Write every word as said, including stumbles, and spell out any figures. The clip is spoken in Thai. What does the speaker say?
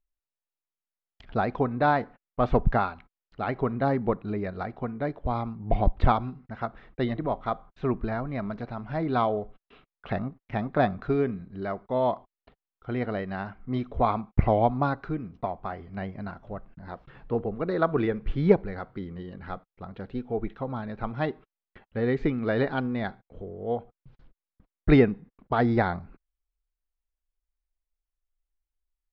หลายคนได้ประสบการณ์หลายคนได้บทเรียนหลายคนได้ความบอบช้ำนะครับแต่อย่างที่บอกครับสรุปแล้วเนี่ยมันจะทำให้เราแข็งแข็งแกร่งขึ้นแล้วก็เขาเรียกอะไรนะมีความพร้อมมากขึ้นต่อไปในอนาคตนะครับตัวผมก็ได้รับบทเรียนเพียบเลยครับปีนี้นะครับหลังจากที่โควิดเข้ามาเนี่ยทำให้หลายๆสิ่งหลายๆอันเนี่ยโหเปลี่ยนไปอย่าง